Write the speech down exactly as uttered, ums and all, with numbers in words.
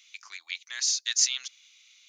weekly weakness, it seems.